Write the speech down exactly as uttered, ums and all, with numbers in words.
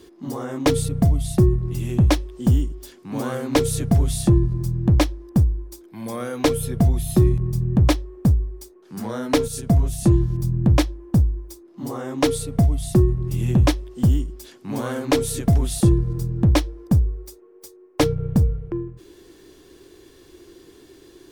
Моя муси-пуси, yeah, yeah. Моя муси-пуси, моя муси-пуси, моя муси-пуси, моя муси-пуси, yeah, yeah. Моя муси-пуси.